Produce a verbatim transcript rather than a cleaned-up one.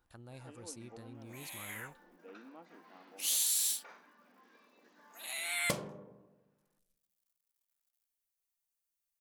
Can they have received any news, my lord? Shh!